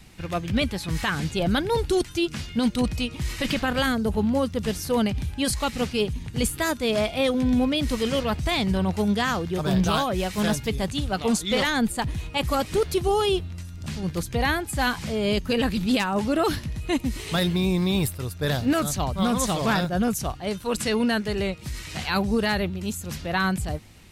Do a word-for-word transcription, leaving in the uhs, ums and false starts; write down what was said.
Probabilmente sono tanti, eh, ma non tutti, non tutti, perché parlando con molte persone io scopro che l'estate è, è un momento che loro attendono con gaudio, Vabbè, con dai, gioia, con senti, aspettativa, no, con speranza. Io... Ecco, a tutti voi, appunto, speranza è quella che vi auguro. Ma il ministro Speranza? Non so, no, non, non so, so, guarda, eh. non so, è forse una delle... Eh, augurare il ministro Speranza è